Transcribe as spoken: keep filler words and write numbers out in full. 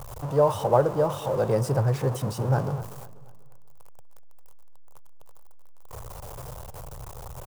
比较好玩的、比较好的联系的还是挺频繁的。